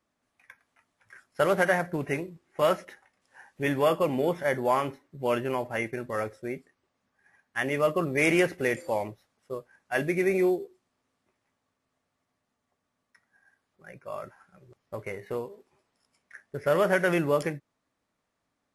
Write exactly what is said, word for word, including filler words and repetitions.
Server side I have two things. First, we'll work on most advanced version of Hyperion product suite, and we work on various platforms. So I'll be giving you, my God, okay, so the server side will work in